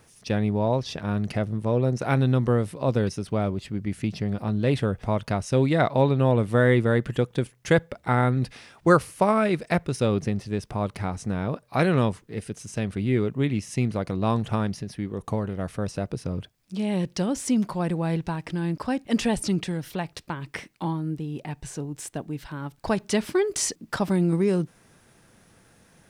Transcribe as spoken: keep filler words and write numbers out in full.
Jenny Walsh and Kevin Volans, and a number of others as well, which we'll be featuring on later podcasts. So yeah, all in all, a very, very productive trip, and we're five episodes into this podcast now. I don't know if, if it's the same for you. It really seems like a long time since we recorded our first episode. Yeah, it does seem quite a while back now, and quite interesting to reflect back on the episodes that we've had. Quite different, covering a real